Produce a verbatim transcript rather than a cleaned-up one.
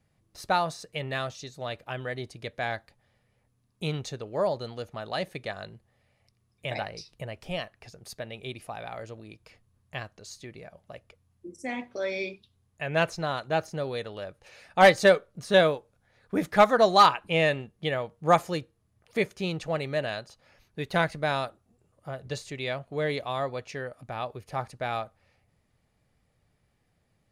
spouse, and now she's like, I'm ready to get back into the world and live my life again. And right. I and I can't because I'm spending eighty-five hours a week at the studio. Like exactly. And that's not that's no way to live. All right, so so we've covered a lot in, you know, roughly fifteen, twenty minutes. We've talked about uh, the studio, where you are, what you're about. We've talked about